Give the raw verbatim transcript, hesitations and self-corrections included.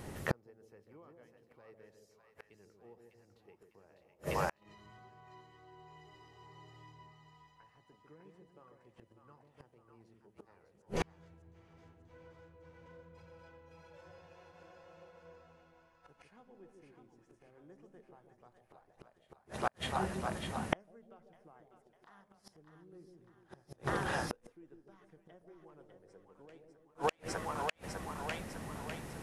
comes in and says, you are going to play this in an authentic way. I had the great advantage of not having musical parents. The trouble with C Ds is that they're a little bit like a butterfly collection. Every butterfly is absolutely perfect, but through the back of every one of them is a great, great, someone, someone, someone, someone,